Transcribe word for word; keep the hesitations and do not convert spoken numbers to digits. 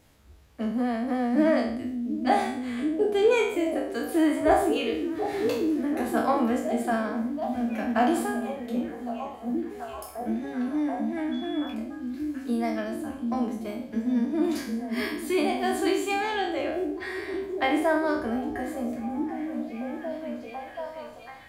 とりあえずちょっと通じなすぎる。なんかさ、おんぶしてさ、なんかアリさんだっけ言いながらさ、おんぶして吸いながらそういうシーンあるんだよ。アリさんマークの引っ越しセンター。